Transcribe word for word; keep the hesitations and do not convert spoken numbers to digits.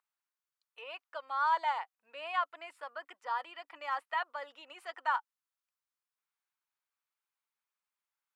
एह् कमाल ऐ! में अपने सबक जारी रक्खने आस्तै बलगी निं सकदा।